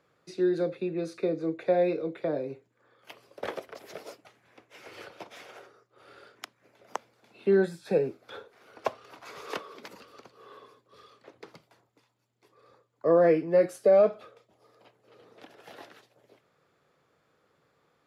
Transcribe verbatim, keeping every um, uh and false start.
Series on P B S Kids. Okay, okay. Here's the tape. Alright, next up.